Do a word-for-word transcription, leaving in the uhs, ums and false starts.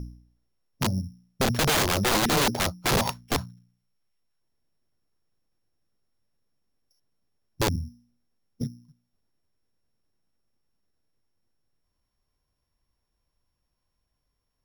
음, 유튜버가 내 이름을 다 까먹었다. 음,